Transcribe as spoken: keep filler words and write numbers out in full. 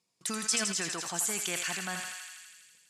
둘째 음절도 거세게 발음한